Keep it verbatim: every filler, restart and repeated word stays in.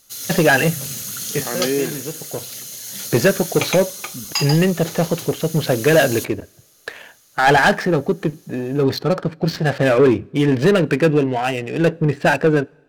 ناتج عن ايه؟ السبب ايه بالذات في الكورس بالذات في الكورسات ان انت بتاخد كورسات مسجله قبل كده، على عكس لو كنت لو اشتركت في كورس تفاعلي يلزمك بجدول معين يقول لك من الساعه كذا